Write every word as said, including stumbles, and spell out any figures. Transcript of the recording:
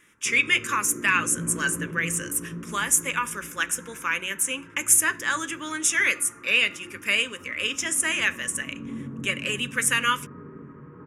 Treatment costs thousands less than braces. Plus, they offer flexible financing, accept eligible insurance, and you can pay with your H S A F S A. Get eighty percent off